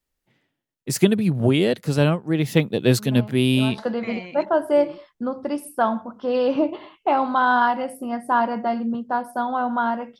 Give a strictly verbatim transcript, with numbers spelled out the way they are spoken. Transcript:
It's gonna be weird, 'cause I don't really think that there's gonna É, eu acho be que eu deveria até É. fazer nutrição, porque é uma área, assim, essa área da alimentação é uma área que